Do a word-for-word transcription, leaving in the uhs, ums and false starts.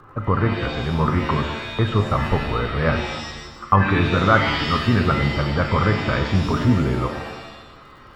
La correcta, seremos ricos, eso tampoco es real. Aunque es verdad que si no tienes la mentalidad correcta es imposible lo